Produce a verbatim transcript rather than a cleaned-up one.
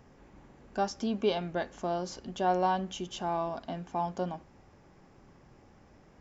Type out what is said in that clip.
Gusti Bed and Breakfast Jalan Chichau and Fountain of